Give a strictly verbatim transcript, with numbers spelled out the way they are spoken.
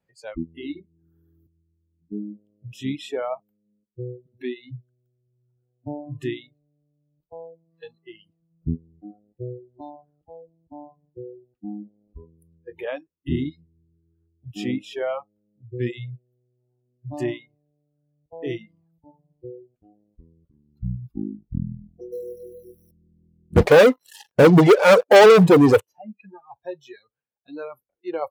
So E, G sharp, B, D, and E. Again, E, G sharp, B, D, E. Okay, and we, uh, all I've done is I've taken that arpeggio and then I've, you know,